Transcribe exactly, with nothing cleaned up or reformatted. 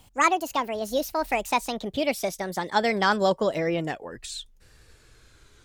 Router discovery is useful for accessing computer systems on other non-local area networks.